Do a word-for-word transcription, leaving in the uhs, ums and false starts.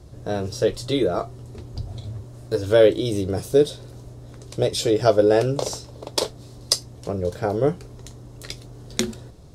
Um, so to do that, there's a very easy method. Make sure you have a lens on your camera.